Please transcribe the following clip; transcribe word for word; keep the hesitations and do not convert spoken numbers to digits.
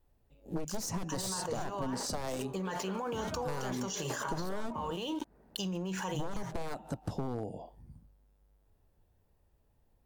Además de Joas, el matrimonio tuvo otras dos hijas, Pauline y Mimi Fariña.